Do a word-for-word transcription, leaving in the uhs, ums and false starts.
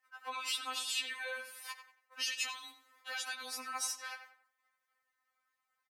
pomyślność w życiu każdego z nas.